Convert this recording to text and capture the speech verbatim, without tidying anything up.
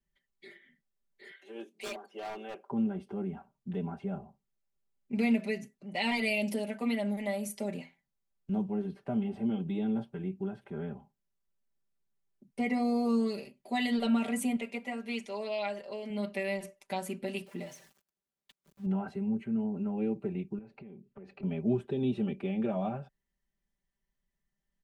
Es demasiado nerd con la historia, demasiado. Bueno, pues, a ver, eh, entonces recomiéndame una historia. No, por eso es que también se me olvidan las películas que veo. Pero, ¿cuál es la más reciente que te has visto o, has- o no te ves casi películas? No hace mucho no, no veo películas que, pues, que me gusten y se me queden grabadas.